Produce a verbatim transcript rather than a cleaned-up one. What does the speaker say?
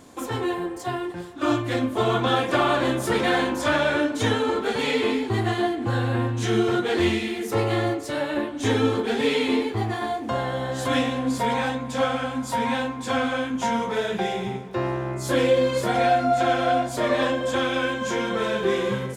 Swing and turn, looking for my darling. Swing and turn, Jubilee, live and learn. Jubilee, swing and turn, Jubilee, live and learn. Swing, swing and turn, swing and turn, Jubilee. Swing, swing and turn, swing and turn, Jubilee.